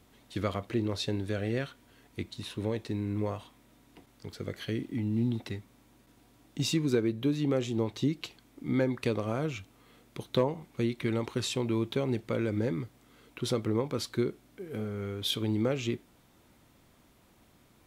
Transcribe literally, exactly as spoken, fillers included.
qui va rappeler une ancienne verrière et qui souvent était noire. Donc ça va créer une unité. Ici vous avez deux images identiques, même cadrage. Pourtant, vous voyez que l'impression de hauteur n'est pas la même, tout simplement parce que euh, sur une image, j'ai